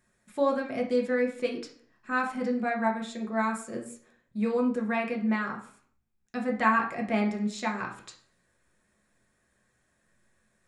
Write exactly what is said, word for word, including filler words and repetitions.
Before them, at their very feet, half hidden by rubbish and grasses, yawned the ragged mouth of a dark abandoned shaft.